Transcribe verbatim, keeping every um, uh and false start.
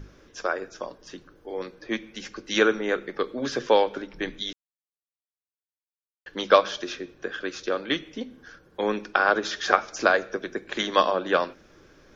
zweitausendzweiundzwanzig. Und heute diskutieren wir über Herausforderungen beim Einsatz. Mein Gast ist heute Christian Lüthi und er ist Geschäftsleiter bei der Klimaallianz.